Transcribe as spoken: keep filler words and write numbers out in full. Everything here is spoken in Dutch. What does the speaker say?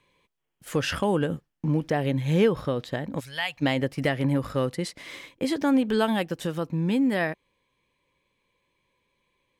voor scholen moet daarin heel groot zijn, of lijkt mij dat die daarin heel groot is. Is het dan niet belangrijk dat we wat minder